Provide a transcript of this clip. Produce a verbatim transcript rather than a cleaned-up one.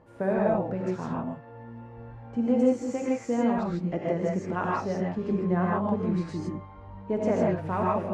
fyrre år bag tremmer. De næste seks serieafsnit af Danske Drabserier kigger vi nærmere på livstid. Her taler vi fagfolk